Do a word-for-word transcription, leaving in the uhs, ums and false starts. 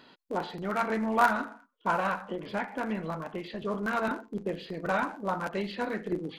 la senyora Remolà farà exactament la mateixa jornada i percebrà la mateixa retribució.